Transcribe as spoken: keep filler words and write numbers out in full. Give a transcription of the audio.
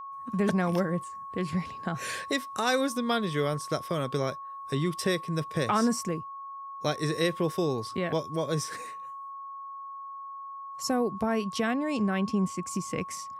There's no words. There's really not. If I was the manager who answered that phone, I'd be like, are you taking the piss? Honestly. Like, is it April Fool's? Yeah. What? What is... So by January nineteen sixty-six,